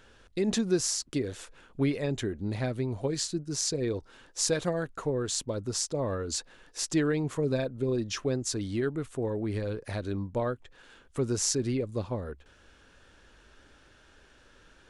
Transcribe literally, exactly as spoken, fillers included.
Into the skiff we entered, and having hoisted the sail, set our course by the stars, steering for that village whence a year before we had, had embarked for the city of the heart.